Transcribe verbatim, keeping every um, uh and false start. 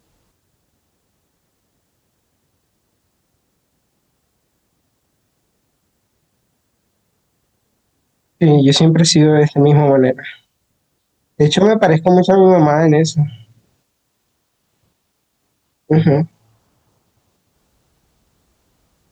Sí, yo siempre he sido de esta misma manera. De hecho, me parezco mucho a mi mamá en eso. Ujú.